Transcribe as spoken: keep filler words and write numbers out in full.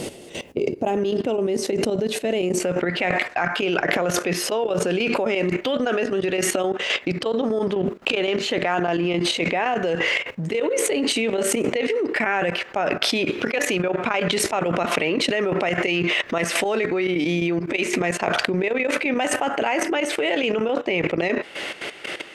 Pra mim, pelo menos, fez toda a diferença, porque aquele, aquelas pessoas ali correndo tudo na mesma direção e todo mundo querendo chegar na linha de chegada, deu um incentivo, assim. Teve um cara que, que porque assim, meu pai disparou pra frente, né, meu pai tem mais fôlego e, e um pace mais rápido que o meu, e eu fiquei mais pra trás, mas foi ali no meu tempo, né.